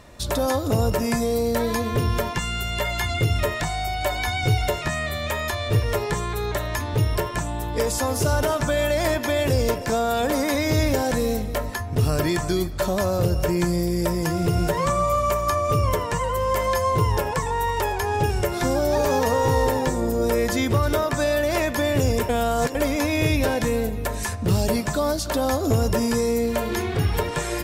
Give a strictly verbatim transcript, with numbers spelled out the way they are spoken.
ए संसार बेले बेले कालियारे भारी दुख दिए। ए जीवन बेले बेले कालियारे भारी कष्ट दिए।